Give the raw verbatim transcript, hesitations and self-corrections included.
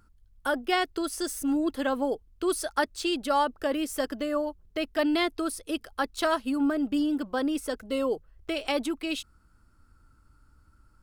अग्गै तुस स्मूथ र'वो तुस अच्छी जाब करी सकदे ओ ते कन्नै तुस इक अच्छा ह्यूमन बीइंग बनी सकदे ओ ते एजूकेशन